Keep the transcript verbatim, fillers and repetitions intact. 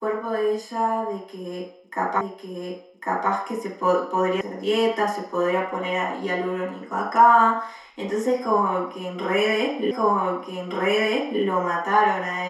cuerpo de ella, de que capaz, de que, capaz que se po podría hacer dieta, se podría poner hialurónico acá. Entonces como que en redes, como que en redes lo mataron a él.